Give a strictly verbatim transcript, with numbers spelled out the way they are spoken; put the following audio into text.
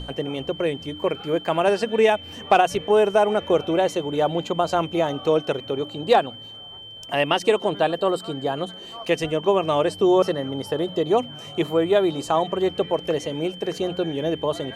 mantenimiento preventivo y correctivo de cámaras de seguridad para así poder dar una cobertura de seguridad mucho más amplia en todo el territorio quindiano. Además, quiero contarle a todos los quindianos que el señor gobernador estuvo en el Ministerio del Interior y fue viabilizado un proyecto por trece mil trescientos millones de pesos en